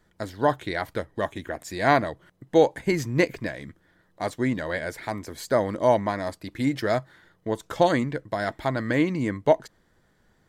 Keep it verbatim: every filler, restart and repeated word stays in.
as Rocky after Rocky Graziano, but his nickname, as we know it as Hands of Stone or Manos de Piedra, was coined by a Panamanian boxer